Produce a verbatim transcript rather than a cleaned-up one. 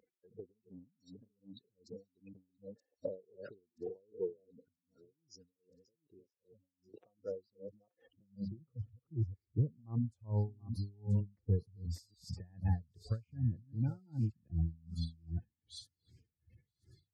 What mum told you that his dad had depression? No, I understand.